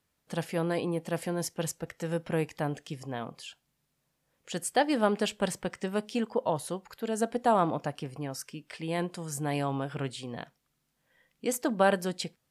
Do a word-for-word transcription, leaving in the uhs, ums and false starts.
trafione i nietrafione z perspektywy projektantki wnętrz. Przedstawię Wam też perspektywę kilku osób, które zapytałam o takie wnioski, klientów, znajomych, rodzinę. Jest to bardzo ciekawe.